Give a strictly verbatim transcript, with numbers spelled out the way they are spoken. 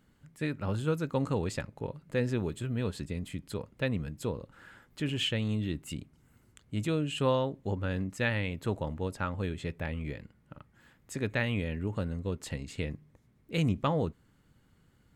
这老实说这功课我想过，但是我就是没有时间去做，但你们做了，就是声音日记。也就是说我们在做广播常会有一些单元啊，这个单元如何能够呈现，哎，你帮我